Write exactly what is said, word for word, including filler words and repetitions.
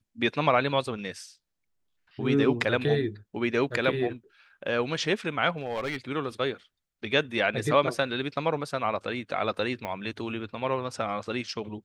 بيتنمر عليه معظم الناس، وبيضايقوه امم بكلامهم اكيد. وبيضايقوه بكلامهم. اكيد. آه، ومش هيفرق معاهم هو راجل كبير ولا صغير. بجد يعني، اكيد سواء طبعا. مثلا اللي بيتنمروا مثلا على طريقه على طريقه معاملته، واللي بيتنمروا مثلا على طريقه شغله،